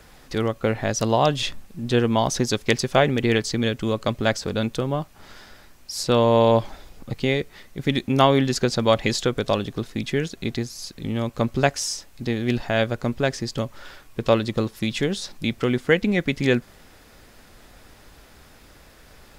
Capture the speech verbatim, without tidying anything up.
The worker has a large dermosis of calcified material similar to a complex odontoma. So okay, if we now we'll discuss about histopathological features. It is, you know, complex. It will have a complex histopathological features. The proliferating epithelial